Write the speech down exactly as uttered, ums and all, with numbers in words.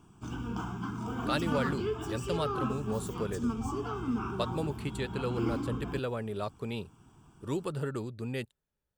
కాని వాళ్ళు ఎంతమాత్రమూ మోసపోలేదు. పద్మముఖి చేతిలో ఉన్న చంటి పిల్లవాణ్ణి లాక్కుని రూపధరుడు దున్నే